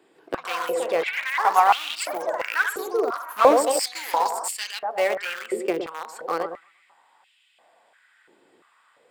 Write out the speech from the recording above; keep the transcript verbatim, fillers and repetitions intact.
daily schedule from our own school. Most schools set up their daily schedules on a